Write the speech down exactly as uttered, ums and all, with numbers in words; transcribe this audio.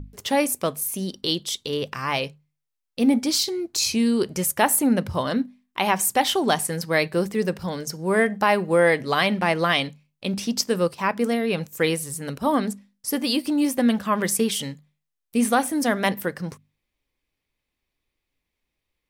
Chai spelled C H A I. In addition to discussing the poem, I have special lessons where I go through the poems word by word, line by line, and teach the vocabulary and phrases in the poems so that you can use them in conversation. These lessons are meant for complete